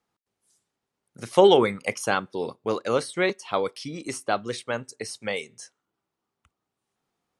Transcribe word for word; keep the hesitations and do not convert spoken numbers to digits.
The following example will illustrate how a key establishment is made.